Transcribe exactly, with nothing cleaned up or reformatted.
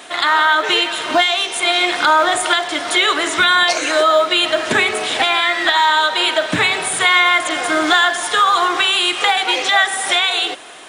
I'll be waiting, all that's left to do is run. You'll be the prince and I'll be the princess. It's a love story, baby, just stay.